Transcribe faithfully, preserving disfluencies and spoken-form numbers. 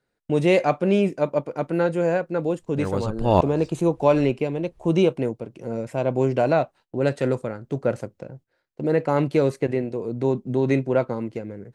मुझे अपनी up, up, अपना जो है अपना बोझ खुद ही There was a संभालना है, तो मैंने pause. किसी को कॉल नहीं किया, मैंने खुद ही अपने ऊपर अ, सारा बोझ डाला। बोला चलो फरहान तू कर सकता है। तो मैंने काम किया उसके दिन, दो दो दो दिन पूरा काम किया मैंने।